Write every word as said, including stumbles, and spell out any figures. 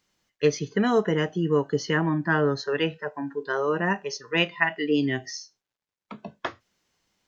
El sistema operativo que se ha montado sobre esta computadora es Red Hat Linux.